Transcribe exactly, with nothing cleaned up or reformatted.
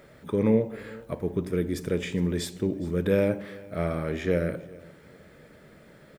výkonu a pokud v registračním listu uvede, že